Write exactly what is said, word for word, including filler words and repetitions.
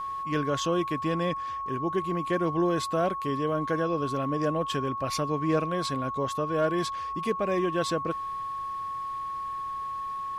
y el gasoil que tiene el buque quimiquero Blue Star, que lleva encallado desde la medianoche del pasado viernes en la costa de Ares y que para ello ya se ha presentado